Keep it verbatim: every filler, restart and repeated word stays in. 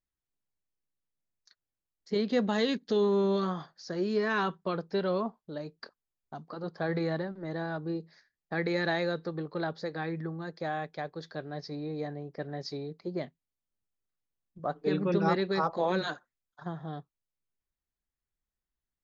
ठीक है भाई, तो सही है, आप पढ़ते रहो। लाइक आपका तो थर्ड ईयर है, मेरा अभी थर्ड ईयर आएगा तो बिल्कुल आपसे गाइड लूंगा क्या क्या कुछ करना चाहिए या नहीं करना चाहिए, ठीक है। बाकी अभी तो बिल्कुल। आप मेरे को एक आप कॉल आ हाँ हाँ।